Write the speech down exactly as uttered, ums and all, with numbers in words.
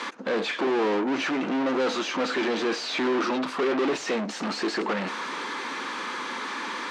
É, tipo, o último, uma das últimas que a gente assistiu junto foi Adolescentes, não sei se eu conheço.